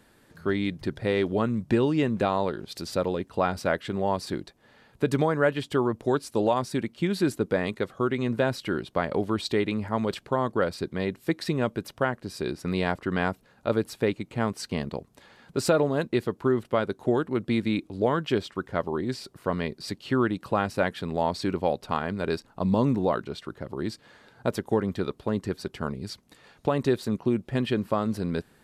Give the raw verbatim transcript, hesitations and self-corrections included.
agreed to pay one billion dollars to settle a class action lawsuit. The Des Moines Register reports the lawsuit accuses the bank of hurting investors by overstating how much progress it made fixing up its practices in the aftermath of its fake account scandal. The settlement, if approved by the court, would be the largest recoveries from a security class action lawsuit of all time. That is, among the largest recoveries. That's according to the plaintiffs' attorneys. Plaintiffs include pension funds and